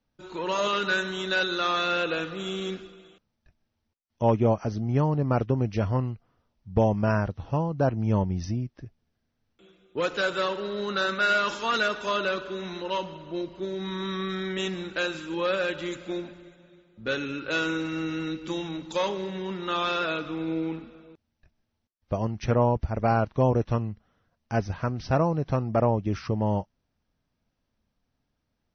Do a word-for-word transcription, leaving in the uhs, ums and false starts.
من العالمین. آیا از میان مردم جهان با مردها در میامیزید؟ و تذرون ما خلق لكم ربكم من ازواجكم بل انتم قوم عادون. و آن چرا پروردگارتان از همسرانتان برای شما